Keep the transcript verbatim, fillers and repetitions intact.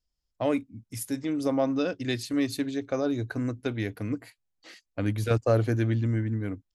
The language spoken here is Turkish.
Ama istediğim zamanda iletişime geçebilecek kadar yakınlıkta bir yakınlık. Hani güzel tarif edebildim mi bilmiyorum.